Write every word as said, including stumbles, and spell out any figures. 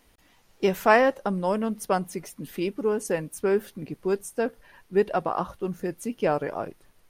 Er feiert am neunundzwanzigsten Februar seinen zwölften Geburtstag, wird aber achtundvierzig Jahre alt.